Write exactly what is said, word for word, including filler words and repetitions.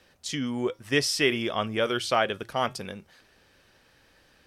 to this city on the other side of the continent.